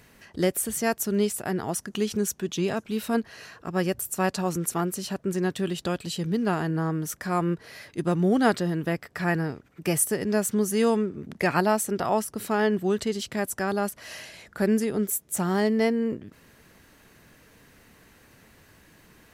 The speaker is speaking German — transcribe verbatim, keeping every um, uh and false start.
letztes Jahr zunächst ein ausgeglichenes Budget abliefern, aber jetzt zwanzig zwanzig hatten sie natürlich deutliche Mindereinnahmen. Es kamen über Monate hinweg keine Gäste in das Museum, Galas sind ausgefallen, Wohltätigkeitsgalas. Können Sie uns Zahlen nennen?